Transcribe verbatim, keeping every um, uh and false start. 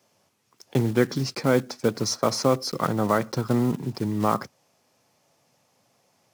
In Wirklichkeit wird das Wasser zu einer weiteren den Markt